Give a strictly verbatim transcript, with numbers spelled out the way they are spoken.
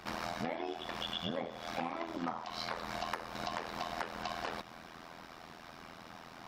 Ready, lift, and march.